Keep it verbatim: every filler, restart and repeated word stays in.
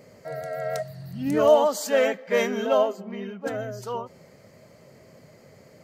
Yo sé que en los mil besos